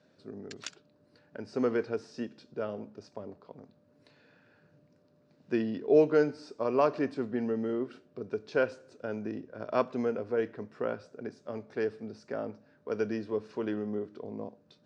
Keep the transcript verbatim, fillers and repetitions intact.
is removed. And some of it has seeped down the spinal column. The organs are likely to have been removed, but the chest and the uh, abdomen are very compressed, and it's unclear from the scans whether these were fully removed or not.